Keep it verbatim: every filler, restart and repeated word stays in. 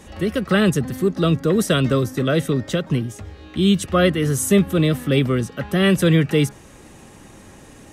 Take a glance at the foot-long dosa and those delightful chutneys. Each bite is a symphony of flavors, a dance on your taste